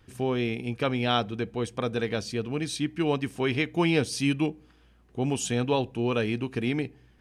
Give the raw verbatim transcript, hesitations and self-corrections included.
Foi encaminhado depois para a delegacia do município, onde foi reconhecido como sendo o autor aí do crime.